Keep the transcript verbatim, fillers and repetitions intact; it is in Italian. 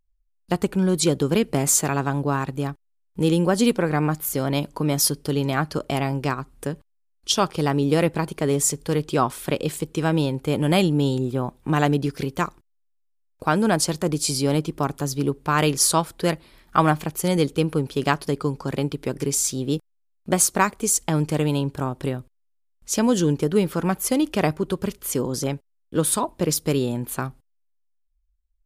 La tecnologia dovrebbe essere all'avanguardia. Nei linguaggi di programmazione, come ha sottolineato Eran Gat, ciò che la migliore pratica del settore ti offre effettivamente non è il meglio, ma la mediocrità. Quando una certa decisione ti porta a sviluppare il software a una frazione del tempo impiegato dai concorrenti più aggressivi, best practice è un termine improprio. Siamo giunti a due informazioni che reputo preziose. Lo so per esperienza.